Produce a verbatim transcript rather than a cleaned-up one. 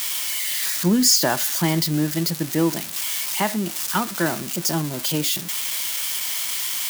Blue Stuff planned to move into the building, having outgrown its own location.